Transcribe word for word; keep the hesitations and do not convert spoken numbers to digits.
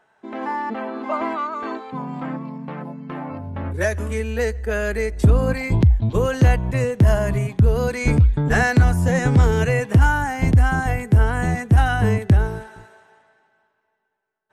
रकील करे चोरी बुलेट धारी गोरी नैनों से मारे धाए धाए धाए धाए धाए